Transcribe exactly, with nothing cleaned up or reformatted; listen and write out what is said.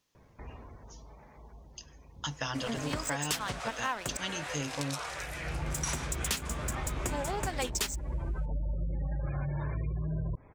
I found a little crowd of about twenty people. For all the latest